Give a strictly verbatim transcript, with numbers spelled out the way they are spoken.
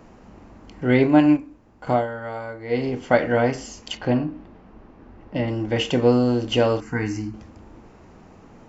Ramen Karaage Fried Rice Chicken and Vegetable Jalfrezi